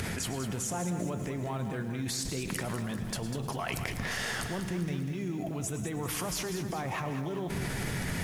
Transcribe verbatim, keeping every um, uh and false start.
were deciding what they wanted their new state government to look like. One thing they knew was that they were frustrated by how little